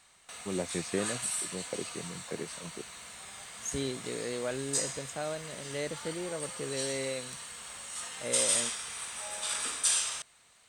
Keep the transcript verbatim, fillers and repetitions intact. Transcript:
con las escenas, entonces me pareció muy interesante. Sí, yo igual he pensado en, en leer ese libro porque debe... eh,